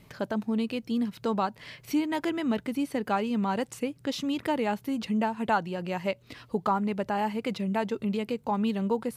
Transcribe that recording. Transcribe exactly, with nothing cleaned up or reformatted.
ख़त्म होने के तीन हफ्तों बाद श्रीनगर में मरकजी सरकारी इमारत से कश्मीर का रियासती झंडा हटा दिया गया है। हुकाम ने बताया है कि झंडा जो इंडिया के कौमी रंगों के